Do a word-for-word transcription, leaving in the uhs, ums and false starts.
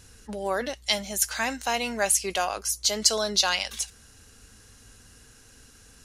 Ward and his crime-fighting rescue dogs, Gentle and Giant.